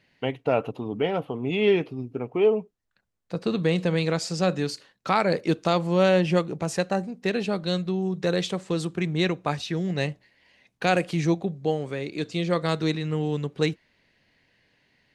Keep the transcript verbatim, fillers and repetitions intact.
Como é que tá? Tá tudo bem na família? Tudo tranquilo? Tá tudo bem também, graças a Deus. Cara, eu tava jogando, passei a tarde inteira jogando The Last of Us, o primeiro, parte um, né? Cara, que jogo bom, velho. Eu tinha jogado ele no, no Play.